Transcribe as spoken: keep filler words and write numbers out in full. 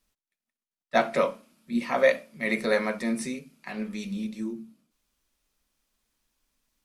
Doctor, we have a medical emergency and we need you.